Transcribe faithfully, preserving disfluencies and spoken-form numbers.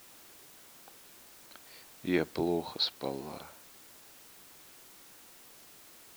я плохо спала